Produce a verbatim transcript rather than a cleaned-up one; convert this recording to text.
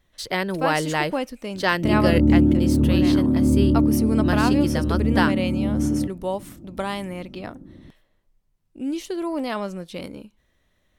and Wildlife Chandigarh Administration asi Ако си го направил с добри намерения, с любов, добра енергия, нищо друго няма значение.